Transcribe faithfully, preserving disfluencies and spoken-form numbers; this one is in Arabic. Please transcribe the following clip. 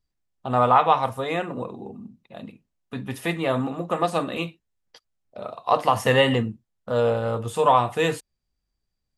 انا بلعبها حرفيا و... و... يعني بت- بتفيدني. يعني ممكن مثلا ايه، آه، اطلع سلالم آه، بسرعه فيصل.